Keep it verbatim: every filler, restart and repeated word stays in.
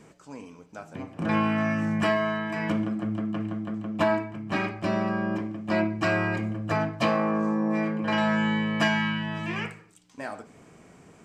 clean with nothing. Now, the